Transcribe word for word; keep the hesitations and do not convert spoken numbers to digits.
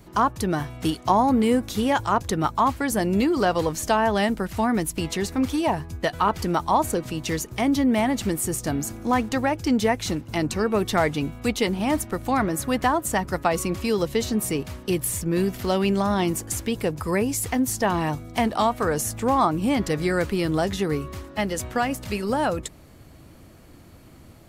Optima, the all-new Kia Optima offers a new level of style and performance features from Kia. The Optima also features engine management systems like direct injection and turbocharging, which enhance performance without sacrificing fuel efficiency. Its smooth flowing lines speak of grace and style and offer a strong hint of European luxury, and is priced below